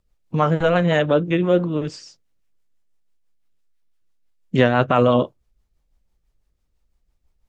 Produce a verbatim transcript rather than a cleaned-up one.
Masalahnya bagus, jadi bagus. Ya kalau